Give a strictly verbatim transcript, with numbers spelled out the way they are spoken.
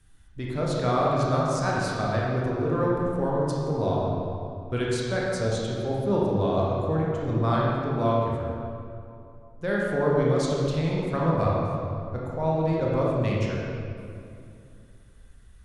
Because God is not satisfied with the literal performance of the law, but expects us to fulfill the law according to the mind of the lawgiver. Therefore we must obtain from above a quality above nature,